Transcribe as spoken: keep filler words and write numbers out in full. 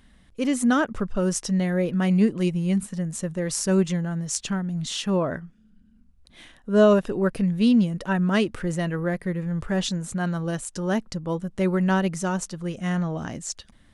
It is not proposed to narrate minutely the incidents of their sojourn on this charming shore, though if it were convenient I might present a record of impressions none the less delectable that they were not exhaustively analyzed.